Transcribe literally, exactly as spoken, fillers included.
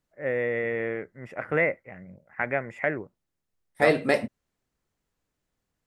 آه، مش اخلاق، يعني حاجه مش حلوه. صح. حلو.